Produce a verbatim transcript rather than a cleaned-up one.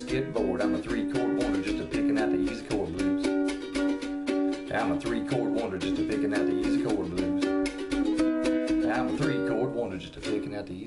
Skidboard, I'm a three-chord wonder just a picking out the easy chord blues. I'm a three-chord wonder just a picking out the easy chord blues. I'm a three-chord wonder just a picking out the easy